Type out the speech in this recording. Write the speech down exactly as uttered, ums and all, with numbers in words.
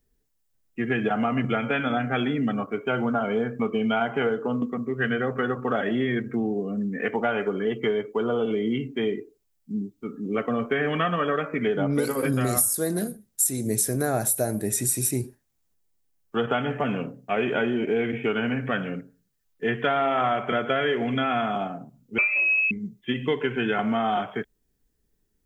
que se llama Mi Planta de Naranja Lima. No sé si alguna vez, no tiene nada que ver con, con tu género, pero por ahí en tu en época de colegio, de escuela la leíste. ¿La conoces? Es una novela brasilera, Me, pero me está, suena, sí, me suena bastante, sí, sí, sí. pero está en español. Hay, hay ediciones en español. Esta trata de una de un chico que se llama